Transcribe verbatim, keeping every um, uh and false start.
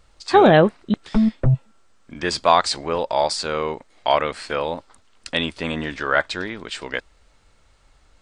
Hello. It. This box will also autofill anything in your directory, which we'll get